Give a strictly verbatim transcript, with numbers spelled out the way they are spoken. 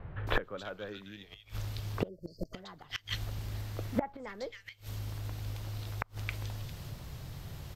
Ciokolada divina. Ciokolada. Zaczynamy?